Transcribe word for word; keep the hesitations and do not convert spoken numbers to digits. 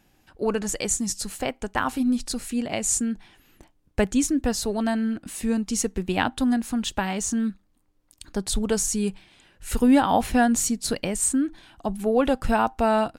oder das Essen ist zu fett, da darf ich nicht zu viel essen. Bei diesen Personen führen diese Bewertungen von Speisen dazu, dass sie früher aufhören, sie zu essen, obwohl der Körper